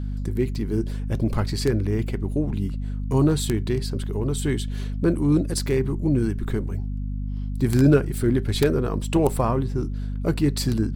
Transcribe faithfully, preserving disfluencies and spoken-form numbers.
Det vigtige ved, at den praktiserende læge kan berolige, undersøge det, som skal undersøges, men uden at skabe unødig bekymring. Det vidner ifølge patienterne om stor faglighed og giver tillid